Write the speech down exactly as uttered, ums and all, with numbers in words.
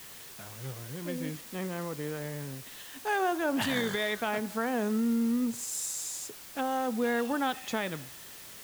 Welcome to Very Fine Friends, uh, where we're not trying to